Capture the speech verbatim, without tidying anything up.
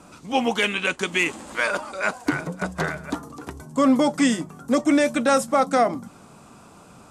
bu mu génn dëkk bi. kon mbokk yi na ku nekk das pakam